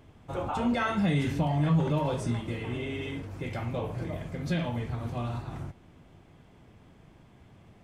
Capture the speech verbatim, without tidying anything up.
中間係放咗好多我自己嘅感覺去嘅，咁雖然我未拍過拖啦嚇。